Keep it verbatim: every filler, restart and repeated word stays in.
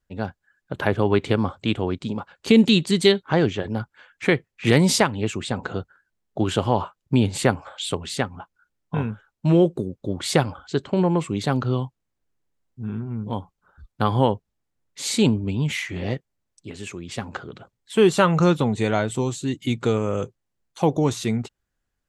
你看，抬头为天嘛，低头为地嘛，天地之间还有人呢、啊，是人相也属相科。古时候啊，面相、手相啊，哦、嗯，摸骨、骨相啊，是通通都属于相科哦。嗯哦，然后姓名学也是属于相科的。所以相科总结来说是一个透过形体